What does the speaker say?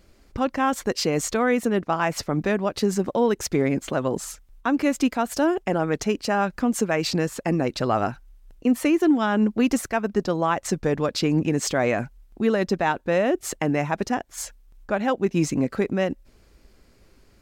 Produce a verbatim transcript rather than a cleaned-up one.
podcast that shares stories and advice from birdwatchers of all experience levels. I'm Kirsty Costa, and I'm a teacher, conservationist and nature lover. In season one, we discovered the delights of birdwatching in Australia. We learnt about birds and their habitats, got help with using equipment,